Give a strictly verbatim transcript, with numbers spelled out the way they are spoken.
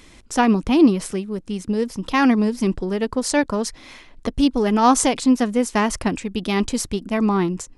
Simultaneously with these moves and counter-moves in political circles, the people in all sections of this vast country began to speak their minds.